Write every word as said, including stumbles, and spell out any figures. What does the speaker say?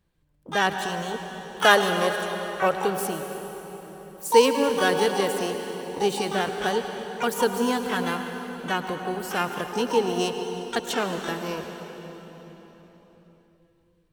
دار چینی، کالی مرچ اور تلسی۔ سیب اور گاجر جیسے ریشے دار پھل اور سبزیاں کھانا دانتوں کو صاف رکھنے کے لیے اچھا ہوتا ہے۔